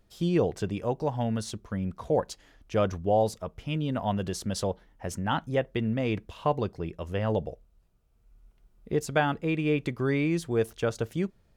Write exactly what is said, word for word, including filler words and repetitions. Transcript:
appeal to the Oklahoma Supreme Court. Judge Wall's opinion on the dismissal has not yet been made publicly available. It's about eighty-eight degrees with just a few